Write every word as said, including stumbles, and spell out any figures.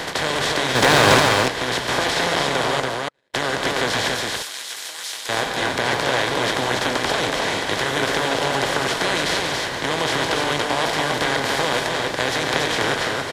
toes hanging down. He was pressing on the rudder dirt because he said that your back leg was going to the plate. If you're going to throw over to first base, you almost were throwing off your back foot as a pitcher.